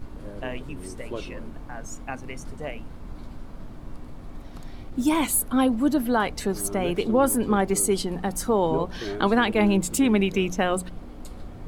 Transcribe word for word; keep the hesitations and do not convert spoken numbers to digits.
uh, youth station as as it is today? Yes, I would have liked to have stayed. It wasn't my decision at all. And without going into too many details,